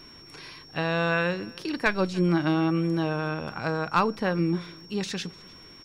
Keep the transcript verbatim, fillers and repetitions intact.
Kilka godzin autem i jeszcze szybko.